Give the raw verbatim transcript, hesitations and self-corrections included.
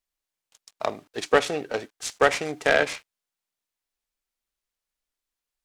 Um, expression, expression cache